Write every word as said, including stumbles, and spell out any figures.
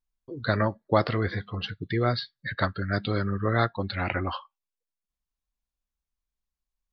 ganó cuatro veces consecutivas el Campeonato de Noruega Contrarreloj.